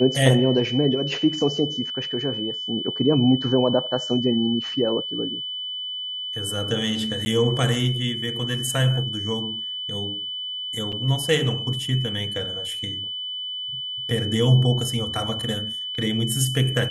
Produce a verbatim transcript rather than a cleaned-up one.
Antes, é. pra mim, é uma das melhores ficções científicas que eu já vi, assim. Eu queria muito ver uma adaptação de anime fiel àquilo ali. Exatamente, cara. E eu parei de ver quando ele sai um pouco do jogo. Eu, eu não sei, não curti também, cara. Acho que perdeu um pouco, assim. Eu tava criando, criei muitas expectativas